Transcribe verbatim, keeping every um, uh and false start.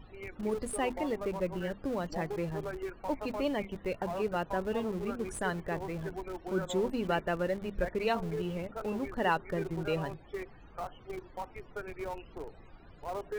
Motorcycle ਅਤੇ ਗੱਡੀਆਂ ਧੂੰਆਂ ਛੱਡਦੇ ਹਨ। ਉਹ ਕਿਤੇ ਨਾ ਕਿਤੇ ਅੱਗੇ ਵਾਤਾਵਰਣ ਨੂੰ ਵੀ ਨੁਕਸਾਨ ਕਰਦੇ ਹਨ। ਉਹ ਜੋ ਵੀ ਵਾਤਾਵਰਣ ਦੀ ਪ੍ਰਕਿਰਿਆ ਹੁੰਦੀ ਹੈ ਉਹਨੂੰ ਖਰਾਬ ਕਰ ਦਿੰਦੇ ਹਨ।